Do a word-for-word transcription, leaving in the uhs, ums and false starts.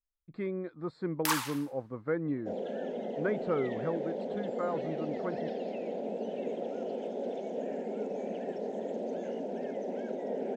Making the symbolism of the venue. NATO held its two thousand twenty